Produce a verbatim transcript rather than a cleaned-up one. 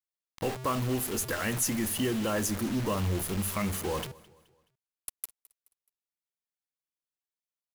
Hauptbahnhof ist der einzige viergleisige U-Bahnhof in Frankfurt.